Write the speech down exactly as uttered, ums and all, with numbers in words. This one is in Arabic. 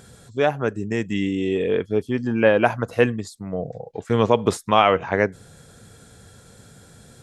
في احمد هنيدي، في في ل- لاحمد حلمي اسمه وفي مطب صناعي والحاجات دي.